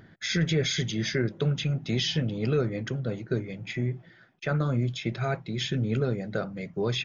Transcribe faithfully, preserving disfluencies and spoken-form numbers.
世界市集是东京迪士尼乐园中的一个园区，相当于其他迪士尼乐园的美国小